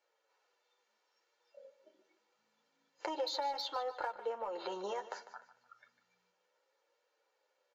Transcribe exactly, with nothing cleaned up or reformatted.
Ты решаешь мою проблему или нет?